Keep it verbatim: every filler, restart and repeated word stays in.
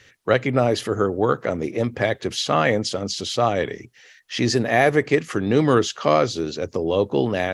recognized for her work on the impact of science on society. She's an advocate for numerous causes at the local, national,